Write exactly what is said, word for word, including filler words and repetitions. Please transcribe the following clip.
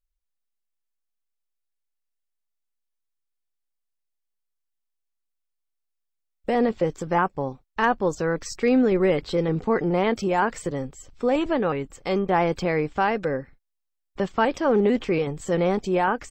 Benefits of apple. Apples are extremely rich in important antioxidants, flavonoids, and dietary fiber. The phytonutrients and antioxidants